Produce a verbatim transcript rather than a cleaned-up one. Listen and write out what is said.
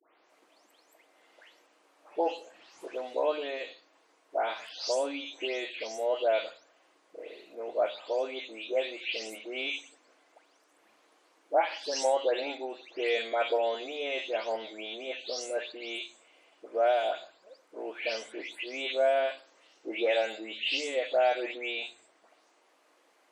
خب به دنبال بحث‌هایی که شما در نوبت‌های دیگری شنیدید، بحث ما در این بود که مبانی جهانبینی سنتی و روشنفکری و دگراندیشی غربی